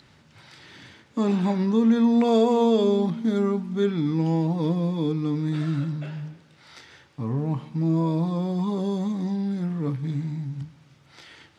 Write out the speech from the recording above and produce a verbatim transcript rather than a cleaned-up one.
الحمد لله رب العالمين الرحمن الرحيم